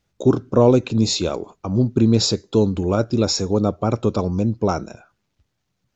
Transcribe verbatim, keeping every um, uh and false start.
Curt pròleg inicial, amb un primer sector ondulat i la segona part totalment plana.